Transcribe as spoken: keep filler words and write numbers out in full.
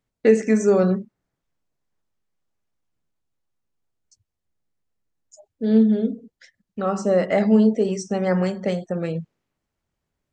Pesquisou, né? Uhum. Nossa, é, é ruim ter isso, né? Minha mãe tem também.